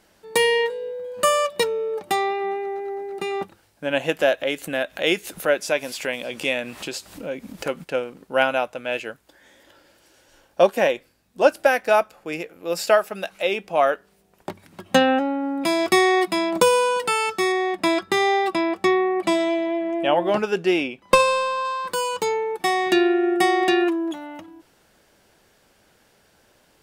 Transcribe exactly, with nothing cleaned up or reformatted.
Then I hit that eighth net, eighth fret second string again, just uh, to to round out the measure. Okay, let's back up. We let's start from the A part. Now we're going to the D.